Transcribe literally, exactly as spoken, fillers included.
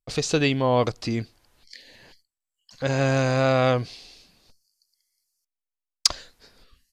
La festa dei morti. Eh,